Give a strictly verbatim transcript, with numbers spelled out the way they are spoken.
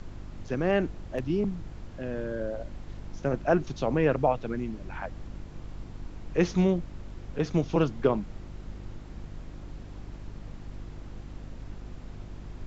زمان قديم، آه سنه ألف وتسعمية وأربعة وتمانين ولا حاجه، اسمه اسمه فورست جامب.